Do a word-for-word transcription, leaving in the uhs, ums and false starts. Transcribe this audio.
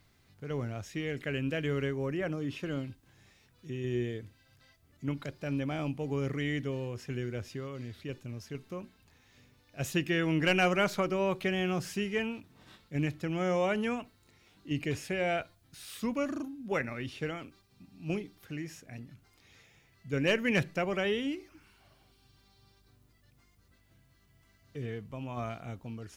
Pero bueno, así es el calendario gregoriano, dijeron. Eh, nunca están de más un poco de rito, celebraciones, fiestas, ¿no es cierto? Así que un gran abrazo a todos quienes nos siguen en este nuevo año y que sea súper bueno, dijeron. Muy feliz año. Don Erwin está por ahí. Eh, vamos a, a conversar.